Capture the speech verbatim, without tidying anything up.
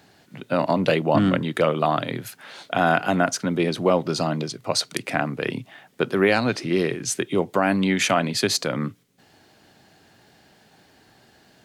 on day one mm. when you go live, uh, and that's going to be as well designed as it possibly can be. But the reality is that your brand new shiny system